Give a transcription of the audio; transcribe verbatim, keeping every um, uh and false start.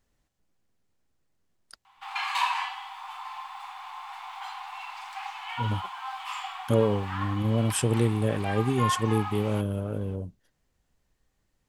اه. آه، يعني وانا في شغلي ال- العادي، يعني شغلي بيبقى